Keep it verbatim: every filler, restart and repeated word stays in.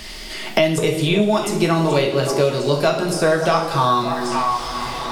And if you want to get on the wait list, go to look up and serve dot com.